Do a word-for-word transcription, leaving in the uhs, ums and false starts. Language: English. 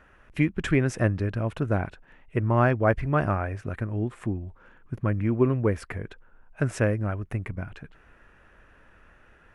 Feud between us ended, after that, in my wiping my eyes like an old fool with my new woolen waistcoat and saying I would think about it.